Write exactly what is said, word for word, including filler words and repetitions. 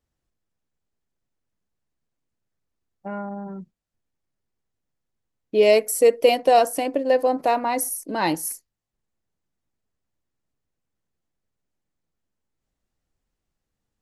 Ah, e é que você tenta sempre levantar mais, mais.